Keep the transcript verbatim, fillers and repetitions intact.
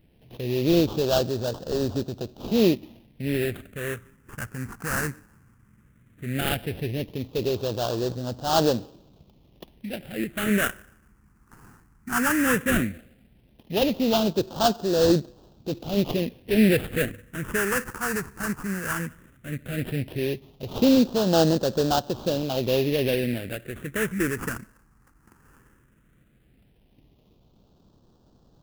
So you really say that is that is it the key needed to reconstruct the massive significant figures of our original problem. That's how you find that. Now one more thing. What if you wanted to calculate the tension in the string? And so let's call this tension one and tension two, assuming for a moment that they're not the same, although we already know that they're supposed to be the same.